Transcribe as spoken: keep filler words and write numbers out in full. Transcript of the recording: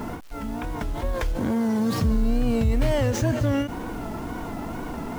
सीने से तुम